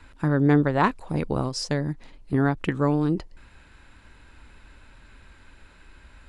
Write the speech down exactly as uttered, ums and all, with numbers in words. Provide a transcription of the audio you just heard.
"I remember that quite well, sir," interrupted Roland.